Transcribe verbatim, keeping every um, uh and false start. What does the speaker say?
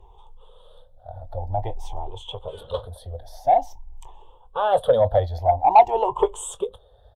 Uh, gold nuggets. Right, let's check out this book and see what it says. Ah, it's twenty-one pages long. I might do a little quick skip